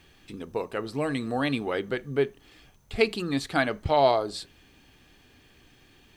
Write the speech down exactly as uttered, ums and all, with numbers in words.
in the book. I was learning more anyway, but but taking this kind of pause